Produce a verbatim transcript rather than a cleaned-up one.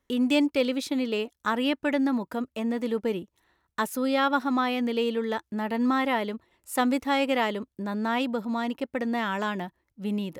Indian ടെലിവിഷനിലെ അറിയപ്പെടുന്ന മുഖം എന്നതിലുപരി, അസൂയാവഹമായ നിലയിലുള്ള നടന്മാരാലും സംവിധായകരാലും നന്നായി ബഹുമാനിക്കപ്പെടുന്നയാളാണ് വിനീത്.